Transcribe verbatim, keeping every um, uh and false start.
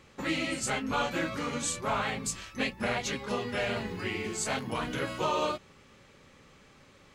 Memories and Mother Goose rhymes make magical memories and wonderful